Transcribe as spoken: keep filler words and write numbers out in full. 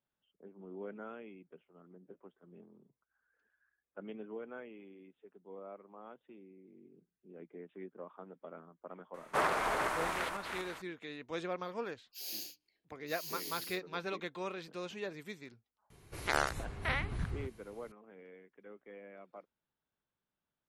es muy buena y personalmente pues también también es buena y sé que puedo dar más y, y hay que seguir trabajando para, para mejorar. ¿Puedes más que decir que puedes llevar más goles? Porque ya sí, más que más de lo que corres y todo eso ya es difícil. Sí, pero bueno, eh, creo que aparte